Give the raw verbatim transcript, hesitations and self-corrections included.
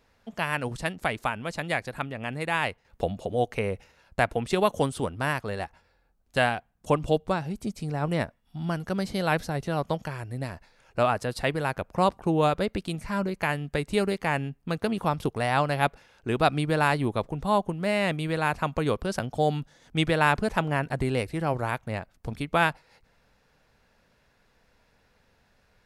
ต้องการโอ้ฉันใฝ่ฝันว่าฉันอยากจะทำอย่างนั้นให้ได้ผมผมโอเคแต่ผมเชื่อว่าคนส่วนมากเลยแหละจะค้นพบว่าเฮ้ยจริงๆแล้วเนี่ยมันก็ไม่ใช่ไลฟ์สไตล์ที่เราต้องการนี่นะเราอาจจะใช้เวลากับครอบครัวไปไปกินข้าวด้วยกันไปเที่ยวด้วยกันมันก็มีความสุขแล้วนะครับหรือแบบมีเวลาอยู่กับคุณพ่อคุณแม่มีเวลาทำประโยชน์เพื่อสังคมมีเวลาเพื่อทำงานอดิเรกที่เรารักเนี่ยผมคิดว่า